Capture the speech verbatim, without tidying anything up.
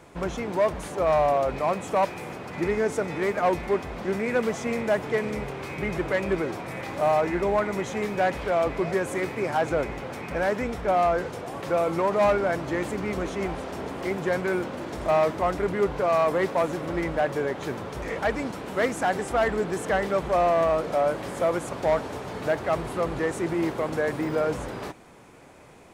Machine works uh, non-stop, giving us some great output. You need a machine that can be dependable. Uh, you don't want a machine that uh, could be a safety hazard. And I think uh, the Loadall and J C B machines in general uh, contribute uh, very positively in that direction. I think very satisfied with this kind of uh, uh, service support that comes from J C B, from their dealers.